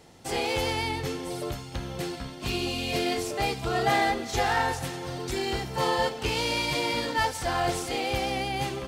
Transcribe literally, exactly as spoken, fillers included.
Just to forgive us our sins.